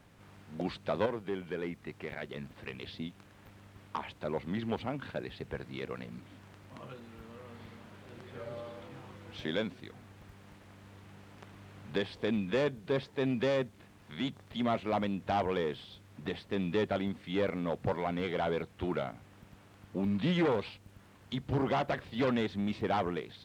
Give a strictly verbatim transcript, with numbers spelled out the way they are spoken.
Gustador del deleite que raya en frenesí, hasta los mismos ángeles se perdieron en mí. Silencio. Descended, descended, víctimas lamentables, descended al infierno por la negra abertura. Hundíos y purgad acciones miserables.